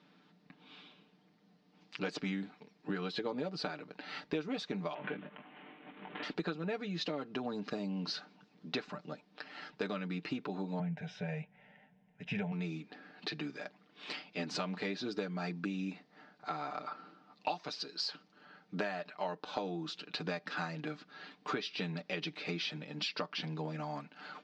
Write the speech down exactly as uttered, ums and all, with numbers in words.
Let's be realistic on the other side of it. There's risk involved in it. Because whenever you start doing things differently, there are going to be people who are going to say that you don't need to do that. In some cases, there might be uh, offices that are opposed to that kind of Christian education instruction going on